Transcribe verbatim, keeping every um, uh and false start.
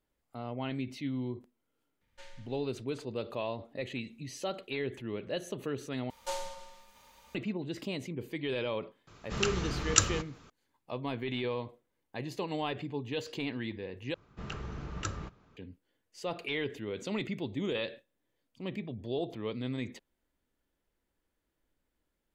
uh, wanted me to blow this whistle duck call. Actually, you suck air through it. That's the first thing I want. People just can't seem to figure that out. I put in the description of my video. I just don't know why people just can't read that. Just suck air through it. So many people do that. So many people blow through it, and then they